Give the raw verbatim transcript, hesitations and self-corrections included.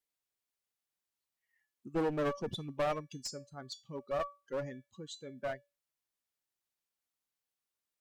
The little metal clips on the bottom can sometimes poke up. Go ahead and push them back